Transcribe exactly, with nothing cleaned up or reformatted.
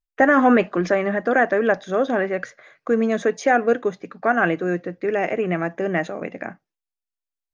Täna hommikul sain ühe toreda üllatuse osaliseks, kui minu sotsiaalvõrgustiku kanalid ujutati üle erinevate õnnesoovidega.